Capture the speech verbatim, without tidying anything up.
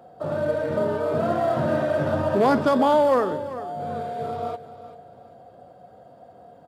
Want some more?